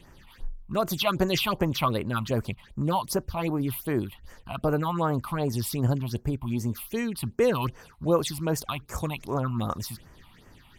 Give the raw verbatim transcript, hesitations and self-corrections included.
Not to jump in the shopping trolley. No, I'm joking. Not to play with your food. Uh, but an online craze has seen hundreds of people using food to build Wiltshire's most iconic landmark. This is